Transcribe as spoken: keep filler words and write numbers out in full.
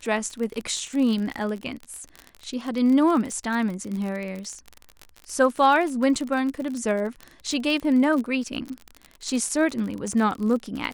dressed with extreme elegance. She had enormous diamonds in her ears. So far as Winterbourne could observe, she gave him no greeting. She certainly was not looking at